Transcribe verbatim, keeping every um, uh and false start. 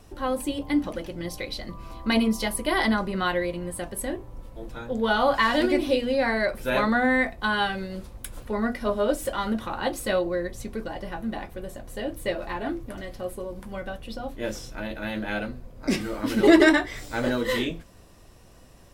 Policy and Public Administration. My name's Jessica, and I'll be moderating this episode. Well, Adam and Haley are former um, former co-hosts on the pod, so we're super glad to have them back for this episode. So, Adam, you want to tell us a little more about yourself? Yes, I, I am Adam. I'm, I'm, an, I'm an O G.